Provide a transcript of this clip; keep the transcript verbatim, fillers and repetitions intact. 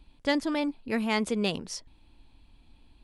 Gentlemen, your hands and names.